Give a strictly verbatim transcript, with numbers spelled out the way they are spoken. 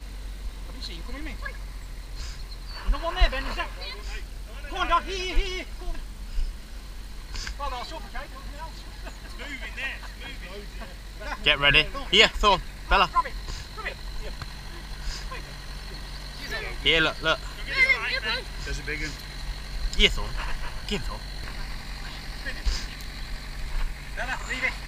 Have you seen coming, mate? Another one there, Ben, is that? Come on, dog, here, here, here. Well, I'll suffocate, nothing else. It's moving there, it's moving. Get ready. Here, Thorn, Bella. Grab it, grab it. Here, here look, look. There's a big one. Here, Thorn. Give Thorn. Bella, leave it.